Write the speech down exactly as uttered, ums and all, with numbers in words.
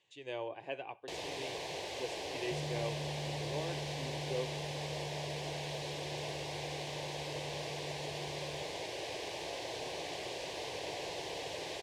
You know, I had the opportunity just a few days ago in order to go.